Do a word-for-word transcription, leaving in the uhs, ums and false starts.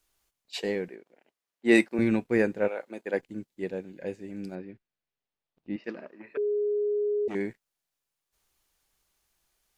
Chévere, weón. Y ahí como uno podía entrar a meter a quien quiera en- a ese gimnasio. Yo hice la... yo hice la-